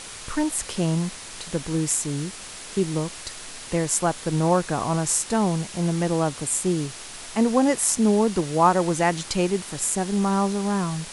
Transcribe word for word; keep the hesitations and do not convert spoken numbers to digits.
Prince came to the blue sea. He looked. There slept the Norka on a stone in the middle of the sea, and when it snored the water was agitated for seven miles around.